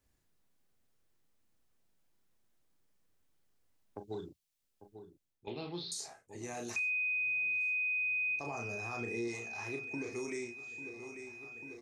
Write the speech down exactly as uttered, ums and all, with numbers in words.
موجود. والله بص، هي اللي طبعا انا هعمل ايه، هجيب كل حلولي